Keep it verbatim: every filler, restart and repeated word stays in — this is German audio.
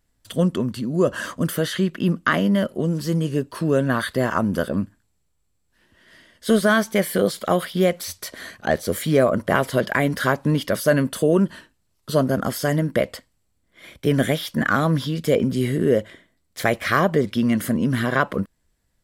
rund um die Uhr und verschrieb ihm eine unsinnige Kur nach der anderen. So saß der Fürst auch jetzt, als Sophia und Berthold eintraten, nicht auf seinem Thron, sondern auf seinem Bett. Den rechten Arm hielt er in die Höhe, zwei Kabel gingen von ihm herab und